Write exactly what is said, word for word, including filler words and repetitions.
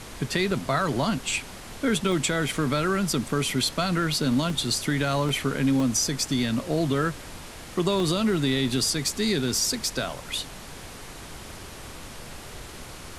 Potato Bar Lunch. There's no charge for veterans and first responders, and lunch is three dollars for anyone sixty and older. For those under the age of sixty, it is six dollars.